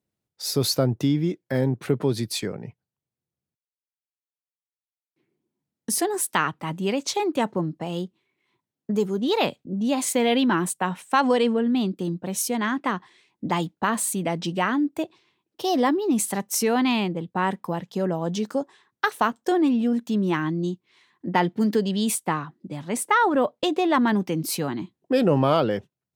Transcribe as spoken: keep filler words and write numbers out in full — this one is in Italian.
Sostantivi and preposizioni. Sono stata di recente a Pompei. Devo dire di essere rimasta favorevolmente impressionata dai passi da gigante che l'amministrazione del parco archeologico ha fatto negli ultimi anni, dal punto di vista del restauro e della manutenzione. Meno male.